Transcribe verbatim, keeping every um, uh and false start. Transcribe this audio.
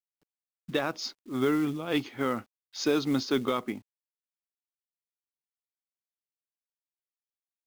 "That's very like her," says Mister Guppy.